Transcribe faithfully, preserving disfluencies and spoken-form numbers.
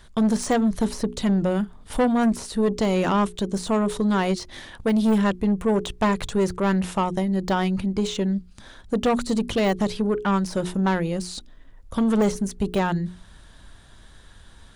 On the seventh of September, four months to a day after the sorrowful night when he had been brought back to his grandfather in a dying condition, the doctor declared that he would answer for Marius. Convalescence began.